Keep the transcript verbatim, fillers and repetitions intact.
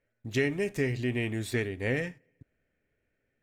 Cennet ehlinin üzerine